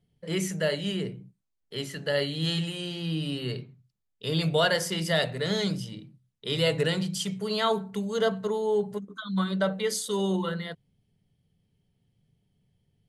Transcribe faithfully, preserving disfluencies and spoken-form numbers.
Esse daí, esse daí, ele, ele embora seja grande, ele é grande tipo em altura pro, pro tamanho da pessoa, né?